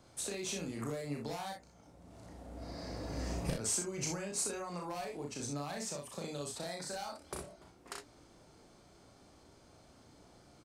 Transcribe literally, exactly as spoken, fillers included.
station, your gray and your black. You have a sewage rinse there on the right, which is nice, helps clean those tanks out.